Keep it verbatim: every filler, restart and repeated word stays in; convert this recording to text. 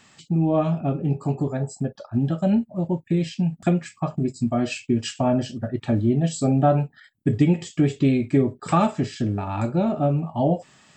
nur ähm, in Konkurrenz mit anderen europäischen Fremdsprachen, wie zum Beispiel Spanisch oder Italienisch, sondern bedingt durch die geografische Lage ähm, auch